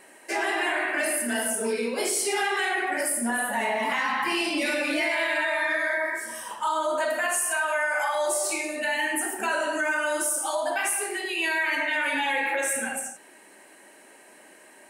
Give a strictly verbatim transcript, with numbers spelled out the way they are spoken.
Merry Christmas, we wish you a Merry Christmas and a Happy New Year. All the best our all students of Cullen Rose, all the best in the new year and Merry Merry Christmas.